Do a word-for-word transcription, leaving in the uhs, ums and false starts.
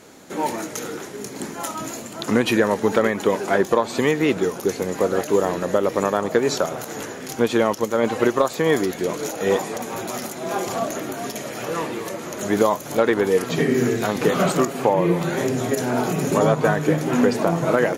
Noi ci diamo appuntamento ai prossimi video. Questa è un'inquadratura, una bella panoramica di sala. Noi ci diamo appuntamento per i prossimi video e vi do l'arrivederci anche sul forum. Guardate anche questa ragazza.